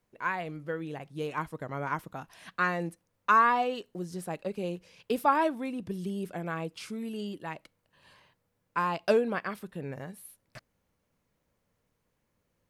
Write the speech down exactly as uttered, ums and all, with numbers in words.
I am very like, yay, Africa, Mama Africa. And I was just like, okay, if I really believe and I truly like, I own my Africanness,